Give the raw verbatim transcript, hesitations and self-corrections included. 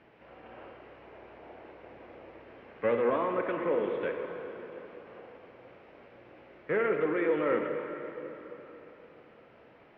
Further on, the control stick. Here's the real nerve.